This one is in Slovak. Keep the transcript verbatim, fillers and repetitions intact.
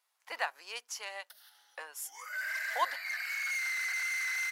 Teda viete, z, od...